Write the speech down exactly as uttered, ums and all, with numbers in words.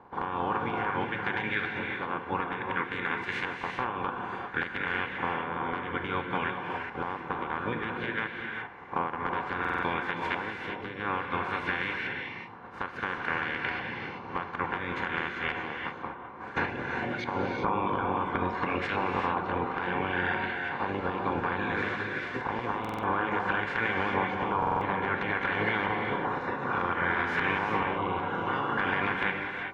और भी हैं वो भी करेंगे पूरे दिन की रूटीन आपसे शेयर करता रहूँगा, लेकिन आप वीडियो को लाइक करना भी लीजिएगा और मेरे चैनल को सब्सक्राइब कीजिएगा और दोस्तों से सब्सक्राइब कराइएगा। बात रूटीन चैनल से आज हम आए हुए हैं अली भाई को मोबाइल लेने। अली भाई मोबाइल का सिलेक्शन है वो दोस्तों ड्यूटी हटाएंगे और सलमान भाई